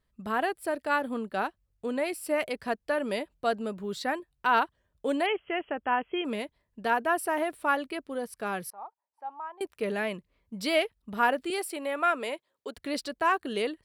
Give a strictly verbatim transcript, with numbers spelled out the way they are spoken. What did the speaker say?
भारत सरकार हुनका उन्नैस सए एकहत्तर मे पद्मभूषण आ उन्नैस सए सतासी मे दादासाहेब फाल्के पुरस्कारसँ सम्मानित कयलनि जे भारतीय सिनेमामे उत्कृष्टताक लेल